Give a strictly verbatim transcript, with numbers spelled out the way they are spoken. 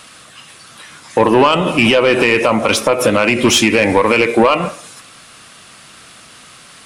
Orduan, hilabeteetan prestatzen aritu ziren gordelekuan,